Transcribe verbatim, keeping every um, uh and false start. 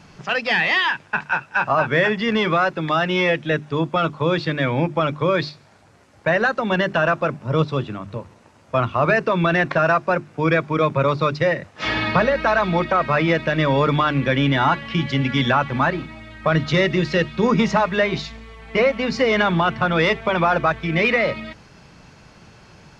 સળગ્યા હે આ વેલજીની વાત માનીએ એટલે તું પણ ખુશ અને હું પણ ખુશ. પહેલા તો મને તારા પર ભરોસો જ નહોતો, પણ હવે તો મને તારા પર પૂરેપૂરો ભરોસો છે. ભલે તારા મોટા ભાઈએ તને ઓરમાન ગણીને આખી જિંદગી લાત મારી, પણ જે દિવસે તું હિસાબ લઈશ તે દિવસે એના માથાનો એક પણ વાળ બાકી નહીં રહે.